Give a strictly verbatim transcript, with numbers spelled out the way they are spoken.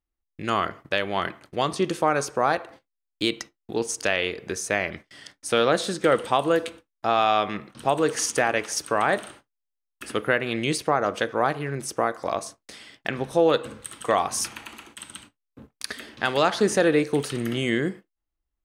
No, they won't. Once you define a sprite, it will stay the same. So let's just go public, um, public static sprite. So we're creating a new sprite object right here in the sprite class, and we'll call it grass. And we'll actually set it equal to new